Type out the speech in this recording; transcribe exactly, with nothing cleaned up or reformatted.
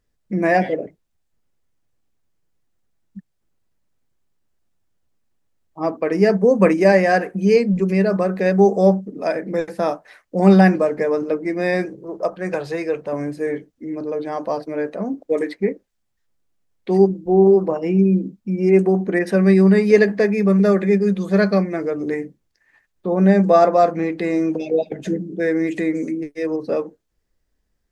नया प्रोडक्ट। हाँ बढ़िया, वो बढ़िया है यार। ये जो मेरा वर्क है वो ऑफलाइन में था, ऑनलाइन वर्क है, मतलब कि मैं अपने घर से ही करता हूँ इसे, मतलब जहाँ पास में रहता हूँ कॉलेज के। तो वो भाई, ये वो प्रेशर में यूं नहीं ये लगता कि बंदा उठ के कोई दूसरा काम ना कर ले। तो उन्हें बार बार मीटिंग, बार बार जूम पे मीटिंग, ये वो सब।